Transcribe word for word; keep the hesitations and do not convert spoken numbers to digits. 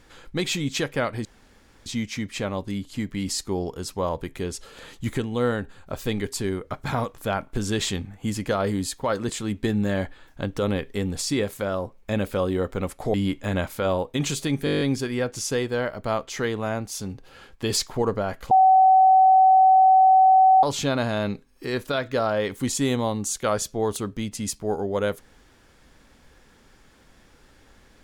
Make sure you check out his YouTube channel, the Q B School, as well, because you can learn a thing or two about that position. He's a guy who's quite literally been there and done it in the C F L, N F L Europe, and of course the N F L. Interesting things that he had to say there about Trey Lance and this quarterback. Kyle Shanahan, if that guy, if we see him on Sky Sports or B T Sport or whatever,